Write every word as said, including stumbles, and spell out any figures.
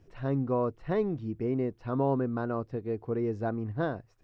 تنگاتنگی بین تمام مناطق کره زمین هست